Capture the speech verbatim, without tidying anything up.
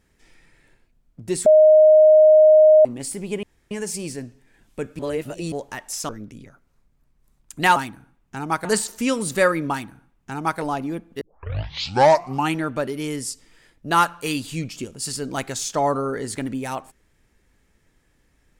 This missed the beginning of the season, but people at some during the year. Now, minor, and I'm not gonna. This feels very minor, and I'm not gonna lie to you. It, it's not minor, but it is not a huge deal. This isn't like a starter is going to be out